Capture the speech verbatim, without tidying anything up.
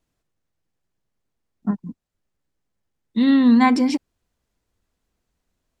嗯，那真是。